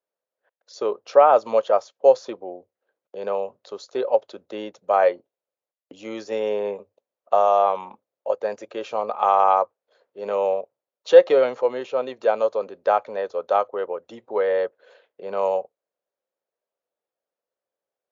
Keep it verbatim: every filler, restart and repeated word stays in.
So try as much as possible, you know, to stay up to date by using um, authentication app, you know, check your information if they are not on the dark net or dark web or deep web, you know,